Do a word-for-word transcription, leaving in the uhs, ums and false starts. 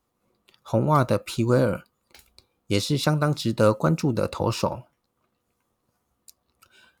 红袜的皮维尔也是相当值得关注的投手。